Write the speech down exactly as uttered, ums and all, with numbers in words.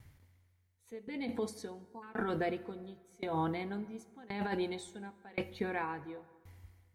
Sebbene fosse un carro da ricognizione, non disponeva di nessun apparecchio radio.